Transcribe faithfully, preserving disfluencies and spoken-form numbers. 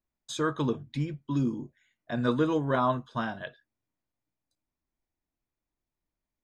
circle of deep blue and the little round planet.